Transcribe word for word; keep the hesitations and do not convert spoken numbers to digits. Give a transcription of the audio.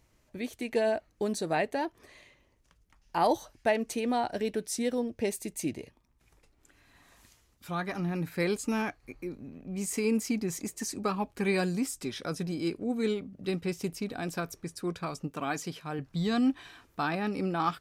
wichtiger und so weiter. Auch beim Thema Reduzierung Pestizide. Frage an Herrn Felsner. Wie sehen Sie das? Ist das überhaupt realistisch? Also die E U will den Pestizideinsatz bis zweitausenddreißig halbieren. Bayern im Nachgang